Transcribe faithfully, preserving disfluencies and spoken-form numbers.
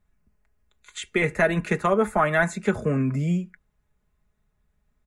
بهترین کتاب فایننسی که خوندی؟